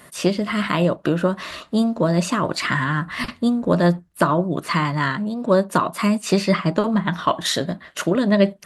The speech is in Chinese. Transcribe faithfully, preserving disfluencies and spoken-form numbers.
其实它还有比如说英国的下午茶，英国的早午餐啊，英国的早餐其实还都蛮好吃的，除了那个